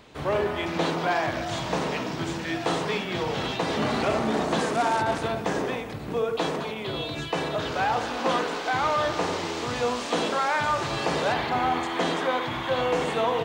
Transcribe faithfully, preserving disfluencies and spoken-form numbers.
Broken glass and twisted steel, nothing survives under Bigfoot wheels. A thousand horsepower thrills the crowd. That monster truck goes over.